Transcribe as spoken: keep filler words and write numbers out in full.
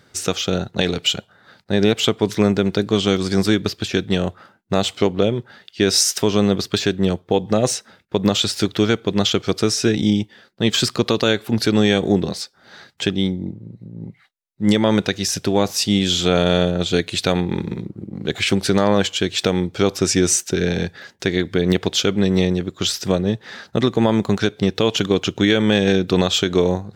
jest zawsze najlepsze. Najlepsze pod względem tego, że rozwiązuje bezpośrednio nasz problem, jest stworzone bezpośrednio pod nas, pod nasze struktury, pod nasze procesy i, no i wszystko to tak jak funkcjonuje u nas. Czyli nie mamy takiej sytuacji, że, że jakiś tam, jakaś funkcjonalność czy jakiś tam proces jest tak jakby niepotrzebny, nie, niewykorzystywany, no tylko mamy konkretnie to, czego oczekujemy do naszego